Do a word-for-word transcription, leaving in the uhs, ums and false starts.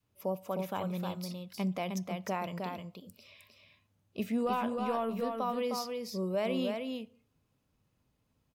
for forty-five minutes, and that's, and that's guarantee. guarantee. If you are, if you are your willpower is very, very